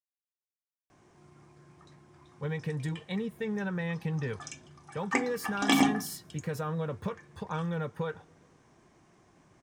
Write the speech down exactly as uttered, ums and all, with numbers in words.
Women can do anything that a man can do. Don't give me this nonsense, because I'm gonna put I'm gonna put